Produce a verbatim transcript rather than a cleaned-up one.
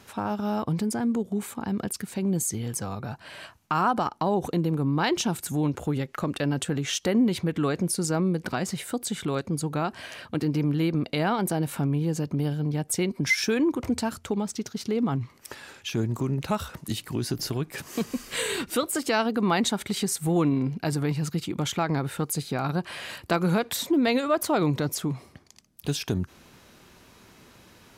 Pfarrer und in seinem Beruf vor allem als Gefängnisseelsorger. Aber auch in dem Gemeinschaftswohnprojekt kommt er natürlich ständig mit Leuten zusammen, mit dreißig, vierzig Leuten sogar. Und in dem leben er und seine Familie seit mehreren Jahrzehnten. Schönen guten Tag, Thomas Dietrich Lehmann. Schönen guten Tag, ich grüße zurück. vierzig Jahre gemeinschaftliches Wohnen, also wenn ich das richtig überschlagen habe, vierzig Jahre. Da gehört eine Menge Überzeugung dazu. Das stimmt.